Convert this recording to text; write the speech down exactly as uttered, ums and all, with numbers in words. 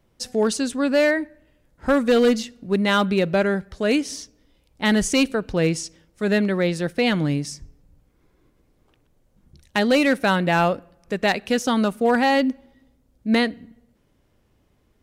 forces were there, her village would now be a better place and a safer place for them to raise their families. I later found out that that kiss on the forehead meant